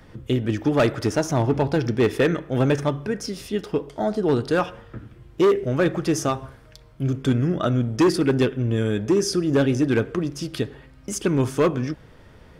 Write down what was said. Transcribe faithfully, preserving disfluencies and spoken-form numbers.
Et bah, du coup, on va écouter ça. C'est un reportage de B F M. On va mettre un petit filtre anti-droit d'auteur et on va écouter ça. Nous tenons à nous désolidariser de la politique islamophobe.